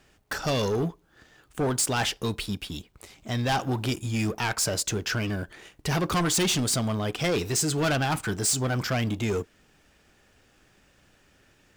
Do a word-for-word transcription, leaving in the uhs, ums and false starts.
co forward slash O P P. And that will get you access to a trainer to have a conversation with someone like, hey, this is what I'm after. This is what I'm trying to do.